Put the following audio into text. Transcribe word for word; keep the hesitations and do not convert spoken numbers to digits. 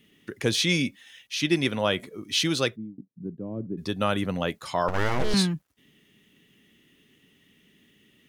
because she she didn't even like she was like the dog that did not even like car rides. Mm.